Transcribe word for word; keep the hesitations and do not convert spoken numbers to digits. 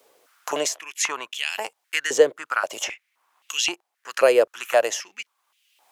con istruzioni chiare ed esempi pratici. Così potrai applicare subito